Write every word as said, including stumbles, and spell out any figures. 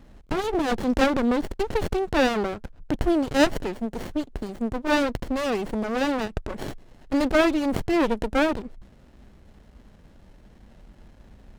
I imagine out a most interesting dialogue between the asters and the sweet peas and the wild canaries and the lilac bush and the guardian spirit of the garden.